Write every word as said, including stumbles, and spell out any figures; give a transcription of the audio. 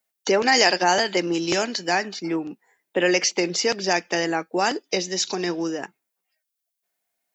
Té una llargada de milions d'anys llum, però l'extensió exacta de la qual és desconeguda.